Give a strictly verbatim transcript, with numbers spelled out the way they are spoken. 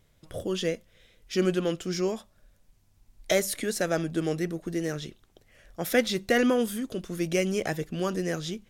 projet, je me demande toujours, est-ce que ça va me demander beaucoup d'énergie ? En fait, j'ai tellement vu qu'on pouvait gagner avec moins d'énergie